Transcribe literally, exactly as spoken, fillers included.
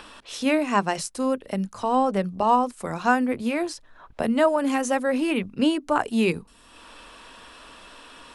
Here have I stood and called and bawled for a hundred years, but no one has ever heeded me but you.